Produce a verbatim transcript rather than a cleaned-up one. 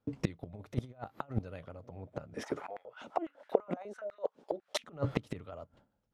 っていうこう目的があるんじゃないかなと思ったんですけども、やっぱりこれは ライン さんが大きくなってきてるからっ